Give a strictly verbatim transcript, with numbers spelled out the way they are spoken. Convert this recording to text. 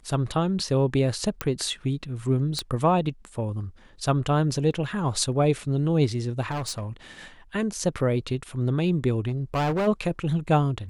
Sometimes there will be a separate suite of rooms provided for them, sometimes a little house away from the noises of the household, and separated from the main building by a well-kept little garden.